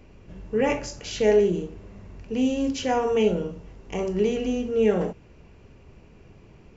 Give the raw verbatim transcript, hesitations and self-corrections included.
Rex Shelley, Lee Chiaw Meng and Lily Neo.